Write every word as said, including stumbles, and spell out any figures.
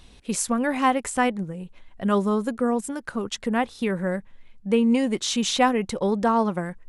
He swung her hat excitedly, and although the girls in the coach could not hear her, they knew that she shouted to old Dolliver,